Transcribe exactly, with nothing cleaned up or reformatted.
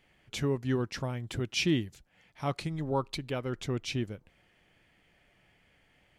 two of you are trying to achieve? How can you work together to achieve it?